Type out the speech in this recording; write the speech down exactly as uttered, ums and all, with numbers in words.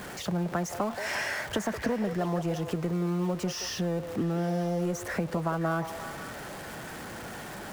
Szanowni Państwo, w czasach trudnych dla młodzieży, kiedy młodzież jest hejtowana,